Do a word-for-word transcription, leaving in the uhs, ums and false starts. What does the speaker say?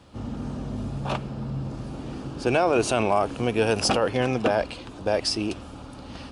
So now that it's unlocked, let me go ahead and start here in the back, the back seat.